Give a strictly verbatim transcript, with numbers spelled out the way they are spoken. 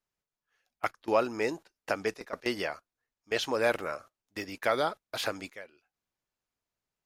Actualment també té capella, més moderna, dedicada a Sant Miquel.